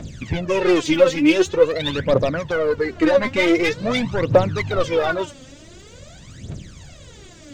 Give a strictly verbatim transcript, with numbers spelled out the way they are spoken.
y fin de reducir los siniestros en el departamento. Créanme que es muy importante que los ciudadanos